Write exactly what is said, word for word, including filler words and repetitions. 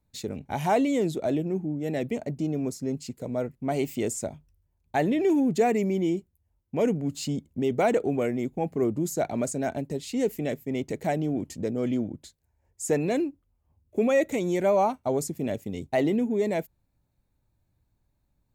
ashirin. A halin yanzu Ali Nuhu yana bin addinin Musulunci kamar mahaifiyarsa. Ali Nuhu jarumi ne, marubuci, mai ba da umarni kuma furodusa a masana'antar shirya fina-finai ta Kannywood da Nollywood. Sannan kuma yakan yi rawa a wasu fina-finai. Ali Nuhu yana